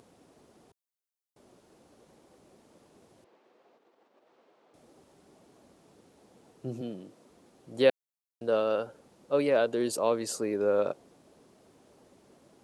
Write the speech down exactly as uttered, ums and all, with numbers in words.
Mhm. Yeah, and, uh oh, yeah, there's obviously the